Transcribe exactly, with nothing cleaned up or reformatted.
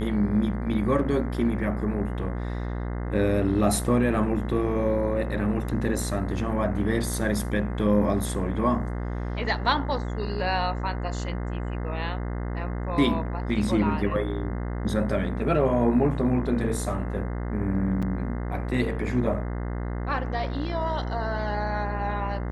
E mi, mi ricordo che mi piacque molto. Eh, la storia era molto, era molto interessante, diciamo, va diversa rispetto al solito. Ah. Esatto, va un po' sul eh, fantascientifico, eh? È un po' Sì, sì, sì, perché particolare. poi esattamente, però molto molto interessante. Mm, a te è piaciuta? Guarda, io eh,